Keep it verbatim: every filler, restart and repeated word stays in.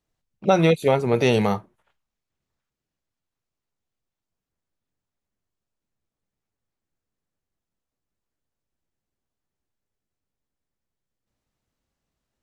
那你有喜欢什么电影吗？